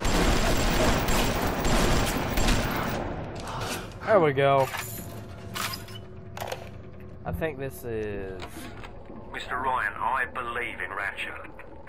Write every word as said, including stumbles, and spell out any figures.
There we go. I think this is... Mister Ryan, I believe in Ratchet.